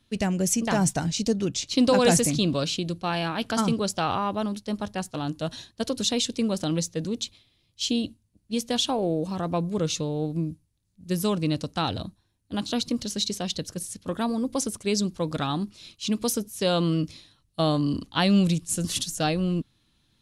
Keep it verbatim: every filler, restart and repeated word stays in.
Uite, am găsit da. asta și te duci. Și în două ore se schimbă și după aia ai castingul ăsta, a, ba nu, du-te în partea asta la altă. Dar totuși ai shooting-ul ăsta, nu vrei să te duci și este așa o harababură și o dezordine totală. În același timp trebuie să știi să aștepți, că programul nu poți să-ți creezi un program și nu poți să-ți um, um, ai un rit, să, nu știu, să ai un